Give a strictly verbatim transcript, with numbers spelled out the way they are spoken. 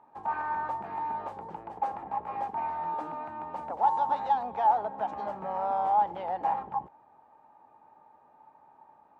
There was of a young girl first in the morning.